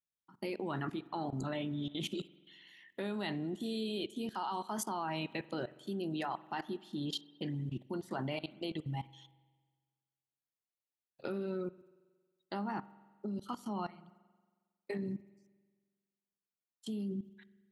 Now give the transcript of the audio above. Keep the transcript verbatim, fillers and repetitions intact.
ไส้อั่วน้ำพริกอ่องอะไรอย่างงี้เออเหมือนที่ที่เขาเอาข้าวซอยไปเปิดที่นิวยอร์กป่ะที่พีชเป็นหุ้นส่วนได้ได้ดูไหมเออแล้วแบบเออข้าวซอยเออจริง